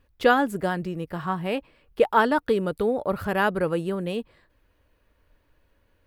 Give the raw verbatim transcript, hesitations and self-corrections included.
Charles Gandee نے کہا ہے کہ اعلی قیمتوں اور خراب رویوں نے